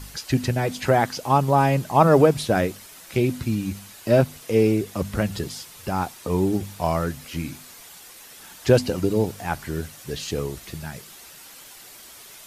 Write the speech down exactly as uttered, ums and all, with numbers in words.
to tonight's tracks online on our website, k p f a apprentice dot org. Just a little after the show tonight.